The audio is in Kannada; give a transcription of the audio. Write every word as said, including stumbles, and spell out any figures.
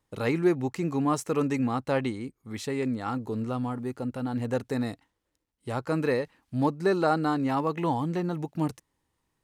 ರೈಲ್ವೆ ಬುಕಿಂಗ್ ಗುಮಾಸ್ತರೊಂದಿಗ್ ಮಾತಾಡಿ ವಿಷಯನ್ ಯಾಕ್ ಗೊಂದ್ಲ ಮಾಡ್ಬೇಕಂತ ನಾನ್ ಹೆದರ್ತೆನೆ, ಯಾಕಂದ್ರೆ ಮೊದ್ಲೆಲ್ಲ ನಾನ್ ಯಾವಾಗ್ಲೂ ಆನ್ಲೈನಲ್ ಬುಕ್ ಮಾಡ್ತಿದ್ದೆ.